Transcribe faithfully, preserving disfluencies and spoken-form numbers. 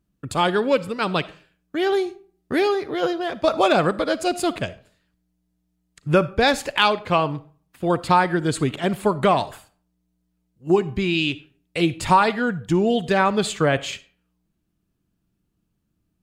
for Tiger Woods. I'm like, really? Really? Really, man? But whatever. But that's, that's okay. The best outcome for Tiger this week and for golf would be a Tiger duel down the stretch